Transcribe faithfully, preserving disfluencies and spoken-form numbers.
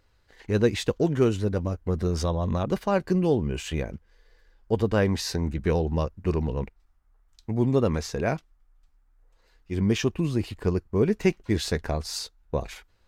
Ya da işte o gözle de bakmadığın zamanlarda farkında olmuyorsun yani. Odadaymışsın gibi olma durumunun. Bunda da mesela yirmi beş otuz dakikalık böyle tek bir sekans var.